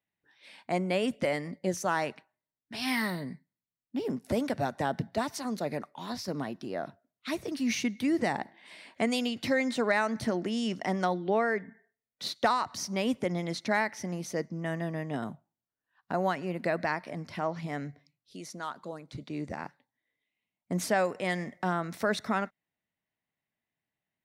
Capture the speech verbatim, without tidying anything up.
And Nathan is like, man, I didn't even think about that, but that sounds like an awesome idea. I think you should do that. And then he turns around to leave, and the Lord stops Nathan in his tracks, and he said, no, no, no, no. I want you to go back and tell him he's not going to do that. And so in um, First Chronicles